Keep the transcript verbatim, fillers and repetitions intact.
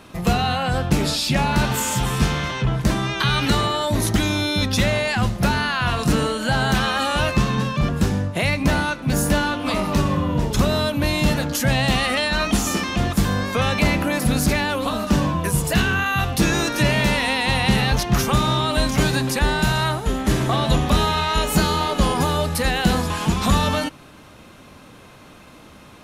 Vodka shots. I'm no Scrooge, yeah, bottles of luck. Eggnog me, stuck me, put me in a trance. Forget Christmas carols, it's time to dance. Crawling through the town, all the bars, all the hotels, hoping